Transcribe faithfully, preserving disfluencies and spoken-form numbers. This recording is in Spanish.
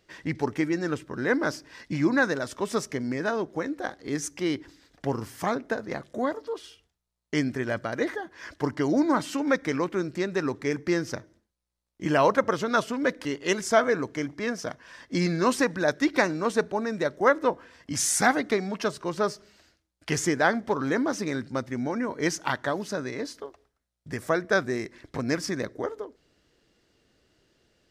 ¿Y por qué vienen los problemas? Y una de las cosas que me he dado cuenta es que por falta de acuerdos entre la pareja, porque uno asume que el otro entiende lo que él piensa y la otra persona asume que él sabe lo que él piensa y no se platican, no se ponen de acuerdo, y sabe que hay muchas cosas que se dan problemas en el matrimonio, es a causa de esto, de falta de ponerse de acuerdo.